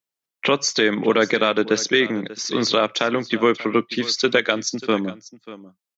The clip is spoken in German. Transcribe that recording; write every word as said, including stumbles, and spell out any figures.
Trotzdem oder gerade deswegen ist unsere Abteilung die wohl produktivste der ganzen Firma.